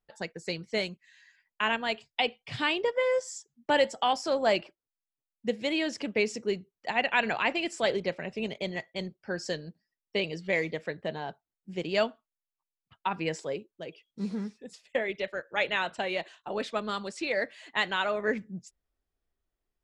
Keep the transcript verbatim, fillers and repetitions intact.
it's like the same thing. And I'm like, it kind of is, but it's also like the videos could basically, I, I don't know. I think it's slightly different. I think an in, in-person thing is very different than a video. Obviously, like mm-hmm. it's very different right now. I'll tell you, I wish my mom was here and not over